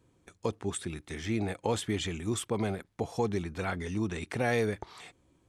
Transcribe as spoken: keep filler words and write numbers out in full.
otpustili težine, osvježili uspomene, pohodili drage ljude i krajeve